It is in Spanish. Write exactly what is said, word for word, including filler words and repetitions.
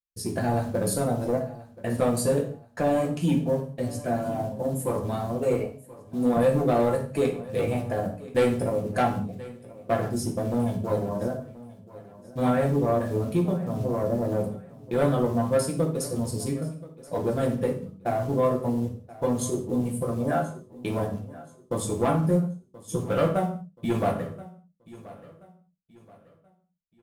necesitas a las personas, ¿verdad? Entonces, cada equipo está conformado de nueve jugadores que deben estar dentro del campo, participando en el juego, ¿verdad? Nueve jugadores de un equipo, nueve jugadores del otro. Y bueno, los más básicos que se necesitan, obviamente, cada jugador con, con su uniformidad y bueno, con su guante, su pelota y un bate.